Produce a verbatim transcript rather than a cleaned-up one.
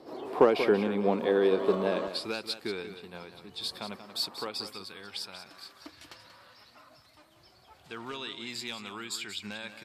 pressure in any one area of the neck. So that's good. You know, it, it just kind of suppresses those air sacs. They're really easy on the rooster's neck.